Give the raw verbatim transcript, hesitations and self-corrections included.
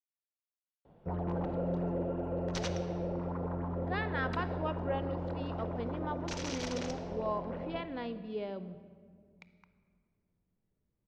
Ghana abatoa brɛ no si ɔpanim abosome no mu wɔ mfeɛ nnan biara mu.